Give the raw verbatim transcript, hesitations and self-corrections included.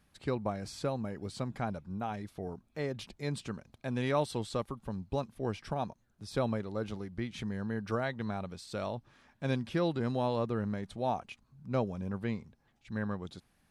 was killed by a cellmate with some kind of knife or edged instrument, and then he also suffered from blunt force trauma. The cellmate allegedly beat Shamir. Mir dragged him out of his cell and then killed him while other inmates watched. No one intervened. Shamir was